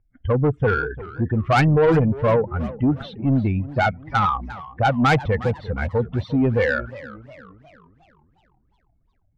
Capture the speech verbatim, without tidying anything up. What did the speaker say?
October third. You can find more info on dukes indy dot com. Got my tickets, and I hope to see you there.